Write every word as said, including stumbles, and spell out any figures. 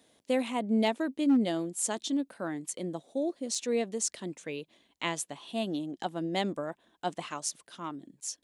There had never been known such an occurrence in the whole history of this country as the hanging of a member of the House of Commons.